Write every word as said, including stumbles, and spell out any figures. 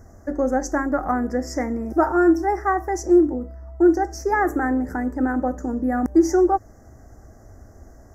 گذاشتند و آندره شنید و آندره حرفش این بود: اونجا چی از من میخواین که من با تون بیام؟ ایشون گفت